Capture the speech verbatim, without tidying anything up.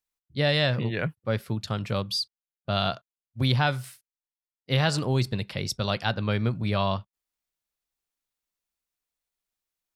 Yeah, yeah. Yeah. Both full-time jobs. But we have, it hasn't always been the case, but like at the moment we are